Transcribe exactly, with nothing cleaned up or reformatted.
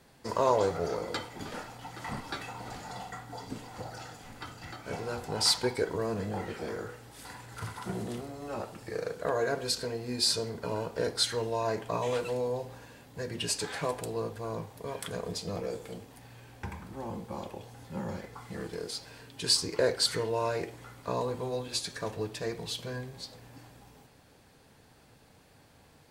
Some olive oil. I've left my spigot running over there. Not good. Alright, I'm just going to use some uh, extra light olive oil. Maybe just a couple of, uh, well, that one's not open. Wrong bottle. Alright, here it is. Just the extra light olive oil, just a couple of tablespoons.